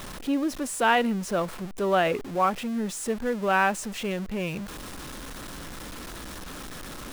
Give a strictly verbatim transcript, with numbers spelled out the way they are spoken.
He was beside himself with delight, watching her sip her glass of champagne.